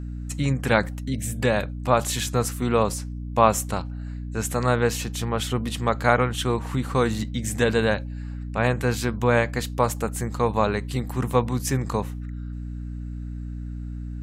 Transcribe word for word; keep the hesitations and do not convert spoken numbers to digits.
Intrakt X D. Patrzysz na swój los. Pasta. Zastanawiasz się, czy masz robić makaron, czy o chuj chodzi. X D D D. Pamiętasz, że była jakaś pasta cynkowa, ale kim kurwa był Cynkow?